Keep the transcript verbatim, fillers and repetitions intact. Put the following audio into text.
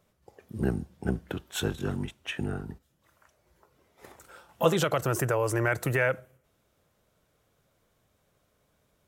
nem, nem tudsz ezzel mit csinálni. Az is akartam ezt idehozni, mert ugye